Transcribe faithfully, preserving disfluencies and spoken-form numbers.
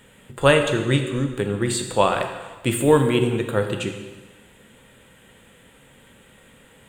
He planned to regroup and resupply before meeting the Carthaginians.